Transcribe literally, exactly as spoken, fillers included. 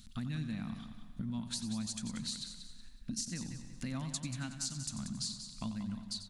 I know they are, remarks the wise tourist. But still, they are to be had sometimes, are they not?